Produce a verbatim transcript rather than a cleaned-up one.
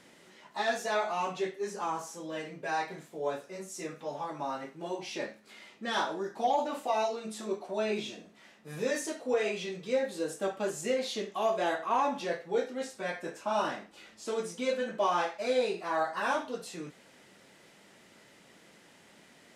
as our object is oscillating back and forth in simple harmonic motion. Now, recall the following two equations. This equation gives us the position of our object with respect to time. So it's given by A, our amplitude,